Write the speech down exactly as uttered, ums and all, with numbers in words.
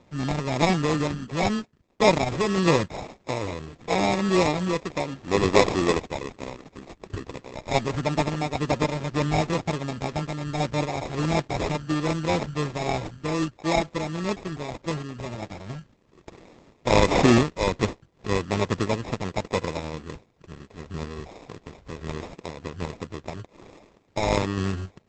menegare mediante terra de minute. Envía, envía total. No nos da de los padres. Aprofitant que tenim el capità per recepció nosaltres per comentar el tancament de la Port de la Salina passat divendres des de les deu i quatre minuts fins a les tres i mitja de la tarda. Uh, sí, aquest, uh, bueno, aquest episodi s'ha tancat quatre vegades ja. Tres mesos, tres mesos, uh, tres mesos, per tant. Um,